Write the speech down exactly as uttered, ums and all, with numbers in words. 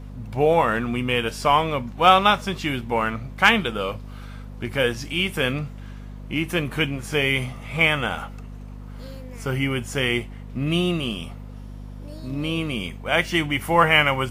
born, we made a song of, well, not since she was born, kinda though, because Ethan, Ethan couldn't say Hannah, so he would say Nini, Nini. Actually, before Hannah was